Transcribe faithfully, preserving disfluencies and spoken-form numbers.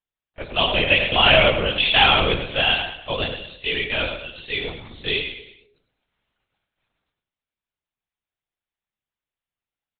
That's lovely. They fly over and shower with uh, pollens. Here we go. Let's see what we can see.